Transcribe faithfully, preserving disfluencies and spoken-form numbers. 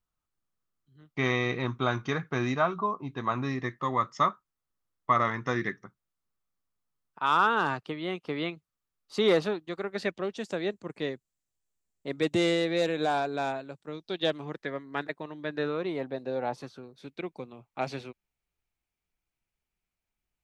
Ujú. Que en plan quieres pedir algo y te mande directo a WhatsApp para venta directa. Ah, qué bien, qué bien. Sí, eso, yo creo que ese approach está bien porque en vez de ver la, la, los productos, ya mejor te va- manda con un vendedor y el vendedor hace su, su truco, ¿no? Hace su...